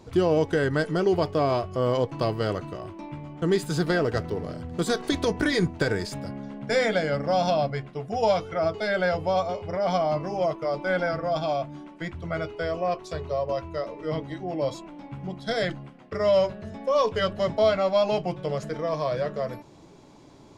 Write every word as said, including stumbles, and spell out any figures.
Joo, okei, okay, me, me luvataan ö, ottaa velkaa. No mistä se velka tulee? No se vitun printeristä. Teillä ei ole rahaa vittu vuokraa, teillä ei ole rahaa ruokaa, teillä ei ole rahaa vittu mennä teidän lapsenkaan vaikka johonkin ulos. Mut hei bro, valtiot voi painaa vaan loputtomasti rahaa ja jakaa nyt.